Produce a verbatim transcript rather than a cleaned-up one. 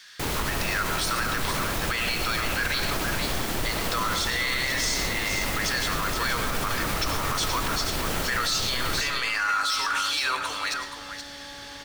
cometida justamente por un pelito y un perrito. Entonces, pues eso, no he podido compartir mucho con mascotas, pero siempre me ha surgido como eso.